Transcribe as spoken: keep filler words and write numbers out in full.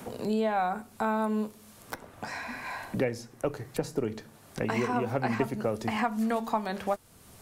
Yeah. Um, Guys, okay, just throw it. Uh, you're, have, you're having I difficulty. Have, I have no comment what.